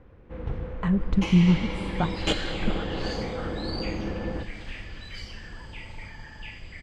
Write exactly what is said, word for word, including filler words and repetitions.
Out of my sight.